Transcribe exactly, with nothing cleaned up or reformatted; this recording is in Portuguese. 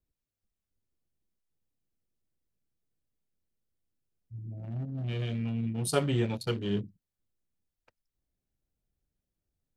Hum, é, não, não sabia, não sabia.